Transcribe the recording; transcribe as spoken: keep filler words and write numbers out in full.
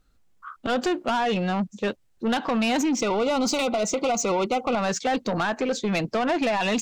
No te, ay, no, yo, una comida sin cebolla, no sé, me parece que la cebolla con la mezcla del tomate y los pimentones le dan el